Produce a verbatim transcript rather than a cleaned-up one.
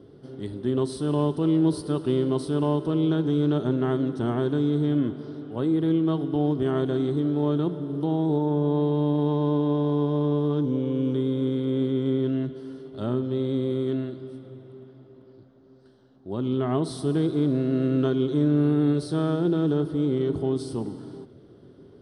اهدنا الصراط المستقيم صراط الذين أنعمت عليهم غير المغضوب عليهم ولا الضالين آمين. والعصر إن الإنسان لفي خسر